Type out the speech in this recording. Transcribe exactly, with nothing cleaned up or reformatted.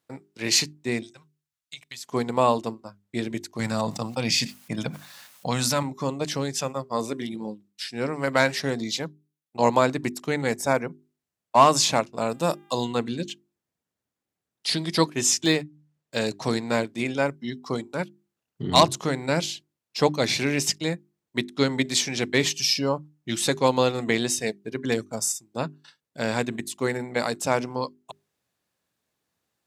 Ben reşit değildim. İlk Bitcoin'imi aldığımda, bir Bitcoin aldığımda reşit değildim. O yüzden bu konuda çoğu insandan fazla bilgim olduğunu düşünüyorum ve ben şöyle diyeceğim. Normalde Bitcoin ve Ethereum bazı şartlarda alınabilir. Çünkü çok riskli e, coinler değiller, büyük coinler. Hmm. Altcoin'ler çok aşırı riskli. Bitcoin bir düşünce beş düşüyor. Yüksek olmalarının belli sebepleri bile yok aslında. E, hadi Bitcoin'in ve Ethereum'u